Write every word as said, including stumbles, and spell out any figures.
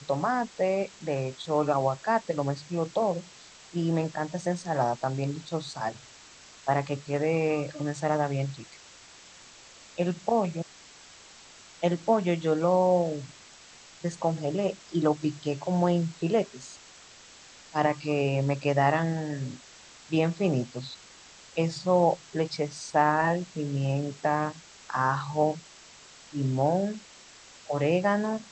tomate, le echo el aguacate, lo mezclo todo y me encanta esa ensalada. También le echo sal para que quede una ensalada bien rica. El pollo, el pollo yo lo descongelé y lo piqué como en filetes para que me quedaran bien finitos. Eso le eché sal, pimienta, ajo, limón, orégano